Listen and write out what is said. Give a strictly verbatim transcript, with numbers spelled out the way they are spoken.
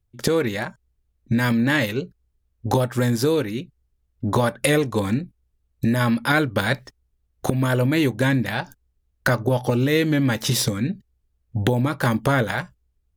Victoria, Nam Nile, Got Rwenzori, Got Elgon, Nam Albert, kumalo me Uganda, ka gwoko lee me Murchison, boma Kampala,